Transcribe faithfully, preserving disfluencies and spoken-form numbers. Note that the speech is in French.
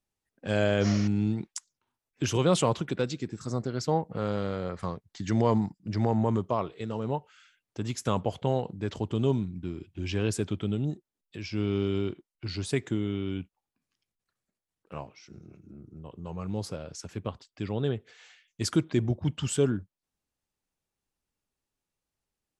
Euh, je reviens sur un truc que tu as dit qui était très intéressant, euh, enfin, qui du moins, du moins moi me parle énormément. Tu as dit que c'était important d'être autonome, de, de gérer cette autonomie. Je, je sais que, alors je, no, normalement ça, ça fait partie de tes journées, mais est-ce que tu es beaucoup tout seul?